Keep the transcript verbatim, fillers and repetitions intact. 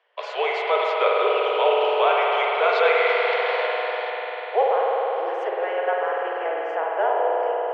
Ações para o cidadão do Alto Vale do Itajaí. Olá, em Assembleia da MAVE realizada ontem,